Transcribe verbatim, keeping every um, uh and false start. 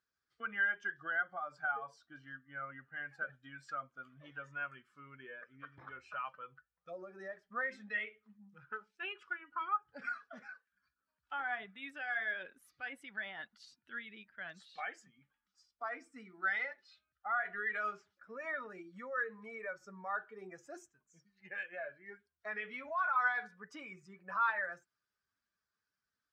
When you're at your grandpa's house because your you know your parents had to do something, he doesn't have any food yet. He didn't go shopping. Don't look at the expiration date. Thanks, Grandpa. All right, these are Spicy Ranch three D Crunch. Spicy? Spicy Ranch? All right, Doritos, clearly you're in need of some marketing assistance. yeah, yeah. You... And if you want our expertise, you can hire us.